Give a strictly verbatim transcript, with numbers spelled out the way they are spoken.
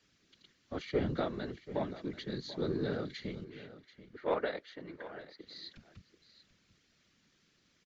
Australian government bond futures will little change before the action in currencies.